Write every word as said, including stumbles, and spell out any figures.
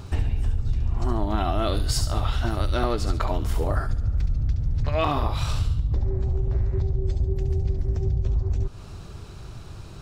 Oh wow, that was oh, that, that was uncalled for. Oh.